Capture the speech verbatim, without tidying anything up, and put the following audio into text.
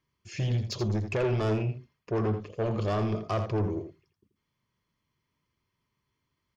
Filtre de Kalman pour le programme Apollo.